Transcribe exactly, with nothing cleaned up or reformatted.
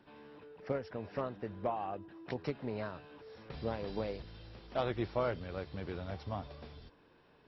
first confronted Bob, who kicked me out right away. I think he fired me like maybe the next month.